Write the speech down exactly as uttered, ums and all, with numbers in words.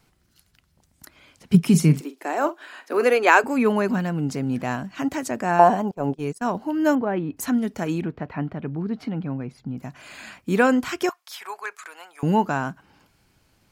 빅퀴즈 드릴까요? 자, 오늘은 야구 용어에 관한 문제입니다. 한 타자가 한 경기에서 홈런과 삼 루타, 이 루타, 단타를 모두 치는 경우가 있습니다. 이런 타격 기록을 부르는 용어가